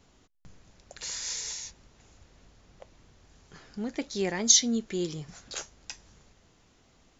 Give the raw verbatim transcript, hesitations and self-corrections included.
мы такие раньше не пели